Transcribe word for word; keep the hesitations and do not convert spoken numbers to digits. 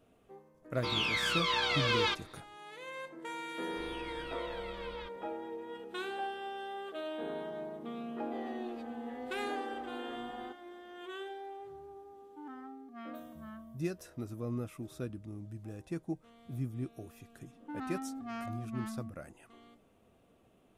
Radio Rosso Biblioteca. Дед называл нашу усадебную библиотеку библиофикой, отец – книжным собранием.